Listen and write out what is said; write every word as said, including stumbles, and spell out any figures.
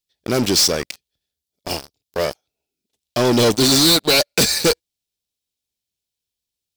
And I'm just like, oh, bruh, I don't know if this is it, bruh.